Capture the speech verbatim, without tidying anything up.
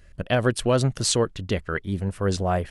But Everts wasn't the sort to dicker even for his life.